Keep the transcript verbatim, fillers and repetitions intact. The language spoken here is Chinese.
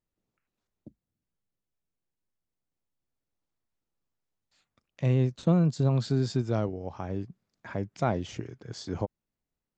诶，专任咨商师是在我还还在学的时候。